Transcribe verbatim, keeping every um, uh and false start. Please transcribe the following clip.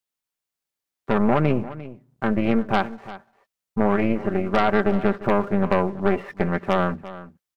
their money and the impact more easily rather than just talking about risk and return.